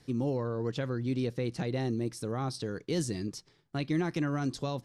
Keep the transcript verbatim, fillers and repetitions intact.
Moore or whichever U D F A tight end makes the roster isn't. Like, you're not going to run twelve